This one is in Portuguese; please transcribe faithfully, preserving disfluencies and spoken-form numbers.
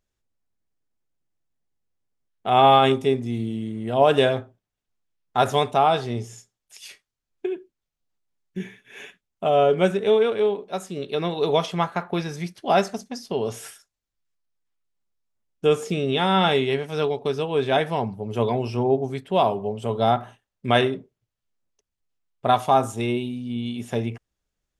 Ah, entendi. Olha, as vantagens. Ah, mas eu, eu, eu, assim, eu não, eu gosto de marcar coisas virtuais com as pessoas. Então, assim, ai, aí vai fazer alguma coisa hoje? Aí vamos, vamos jogar um jogo virtual, vamos jogar, mas pra fazer e, e sair de casa.